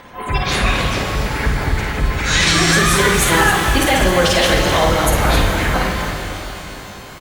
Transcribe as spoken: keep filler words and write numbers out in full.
These guys are the worst catchphrases of all the ones I've